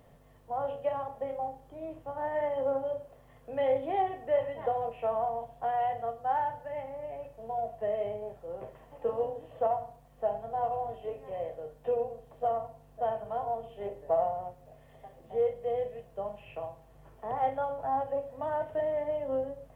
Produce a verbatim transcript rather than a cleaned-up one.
Moi je gardais mon petit frère, mais j'ai le bébé dans le champ, un homme avec mon père. Tout ça, ça ne m'arrangeait guère, tout ça, ça ne m'arrangeait pas. J'ai le bébé dans le champ, un homme avec ma mère.